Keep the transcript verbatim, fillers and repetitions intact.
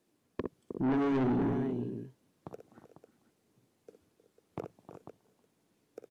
nine,